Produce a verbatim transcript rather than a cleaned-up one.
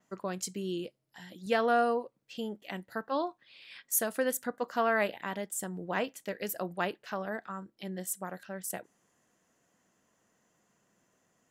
We're going to be uh, yellow, pink, and purple. So for this purple color, I added some white. There is a white color um, in this watercolor set.